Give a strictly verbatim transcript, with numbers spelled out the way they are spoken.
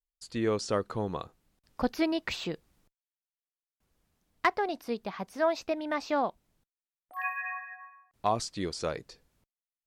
Osteosarcoma。骨肉腫。後について発音してみましょう。Osteocyte